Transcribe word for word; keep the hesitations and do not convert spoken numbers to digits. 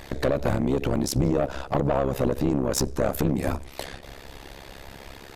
كانت أهميتها النسبية أربعة وثلاثين فاصلة ستة بالمئة.